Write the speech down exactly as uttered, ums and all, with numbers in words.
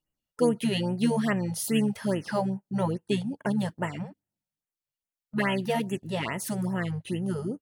Câu chuyện du hành xuyên thời không nổi tiếng ở Nhật Bản. Bài do dịch giả Xuân Hoàng chuyển ngữ.